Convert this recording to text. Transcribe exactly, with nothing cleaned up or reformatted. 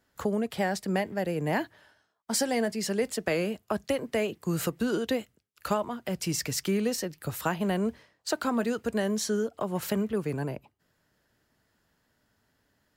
kone, kæreste, mand, hvad det end er. Og så læner de sig lidt tilbage, og den dag, Gud forbyder det, kommer, at de skal skilles, at de går fra hinanden, så kommer de ud på den anden side, og hvor fanden blev vennerne af?